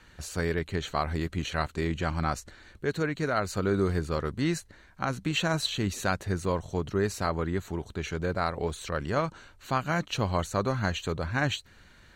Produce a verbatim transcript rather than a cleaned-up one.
سایر کشورهای پیشرفته جهان است، به طوری که در سال دو هزار و بیست از بیش از ششصد هزار خودروی سواری فروخته شده در استرالیا فقط چهارصد و هشتاد و هشت